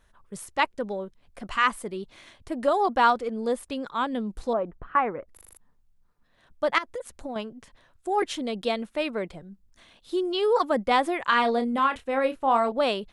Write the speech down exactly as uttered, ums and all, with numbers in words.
respectable capacity to go about enlisting unemployed pirates. But at this point, fortune again favored him. He knew of a desert island not very far away